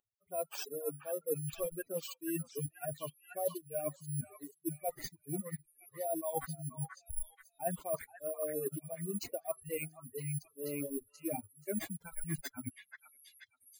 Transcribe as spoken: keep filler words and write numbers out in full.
Platz, äh, Ball bei dem tollen Wetter steht und einfach Kabel werfen, den Platz hin und her laufen und einfach äh, über Münster abhängen und äh, ja, den ganzen Tag nichts an.